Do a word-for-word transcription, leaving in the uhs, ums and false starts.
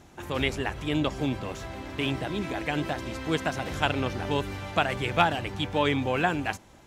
Corazones latiendo juntos, treinta mil gargantas dispuestas a dejarnos la voz para llevar al equipo en volandas.